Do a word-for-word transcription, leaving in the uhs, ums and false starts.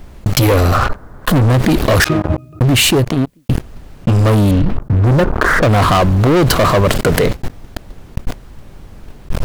अद्य किमपि अशुभविष्यति मयि विलक्षणः बोधः वर्तते।